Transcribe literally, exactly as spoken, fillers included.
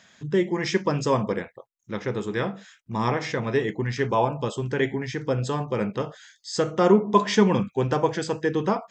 तर एकोणीसशे पंचावन्न पर्यंत लक्षात असू द्या, महाराष्ट्रामध्ये एकोणीसशे बावन्न पासून तर एकोणीसशे पंचावन्न पर्यंत सत्तारूढ पक्ष म्हणून कोणता पक्ष सत्तेत होता?